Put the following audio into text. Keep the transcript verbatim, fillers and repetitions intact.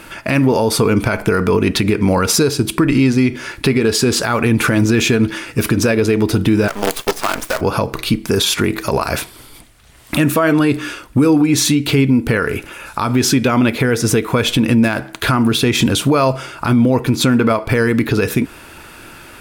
and will also impact their ability to get more assists. It's pretty easy to get assists out in transition. If Gonzaga is able to do that multiple times, that will help keep this streak alive. And finally, will we see Caden Perry? Obviously, Dominic Harris is a question in that conversation as well. I'm more concerned about Perry because I think